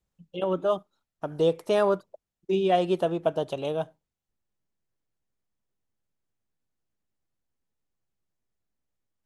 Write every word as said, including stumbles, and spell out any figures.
ये वो तो अब देखते हैं, वो तो भी आएगी तभी पता चलेगा।